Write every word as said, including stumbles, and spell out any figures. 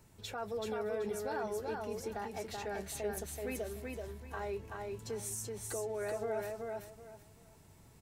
travel on travel your own as well, as well, it gives you that gives extra, that extra sense of freedom. freedom. I, I just, just go wherever, go wherever I